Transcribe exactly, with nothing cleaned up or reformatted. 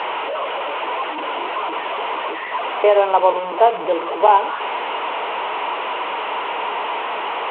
Era la voluntat del cubà